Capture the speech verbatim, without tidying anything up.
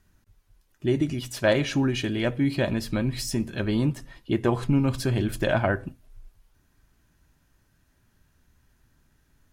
Lediglich zwei schulische Lehrbücher eines Mönchs sind erwähnt, jedoch nur noch zur Hälfte erhalten.